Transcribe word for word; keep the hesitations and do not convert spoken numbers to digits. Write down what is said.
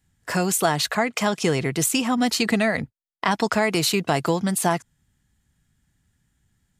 co slash card calculator to see how much you can earn. Apple Card issued by Goldman Sachs.